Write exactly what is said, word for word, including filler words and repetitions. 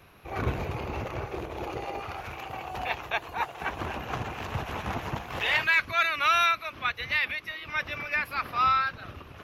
Tem não é couro não, compadre. Ele é vítima de mulher safada.